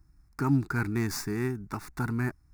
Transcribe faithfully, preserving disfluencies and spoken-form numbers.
کم کرنے سے دفتر میں